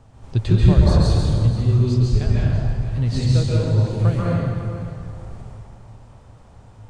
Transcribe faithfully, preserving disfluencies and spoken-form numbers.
The two-part system includes the pen and a study frame.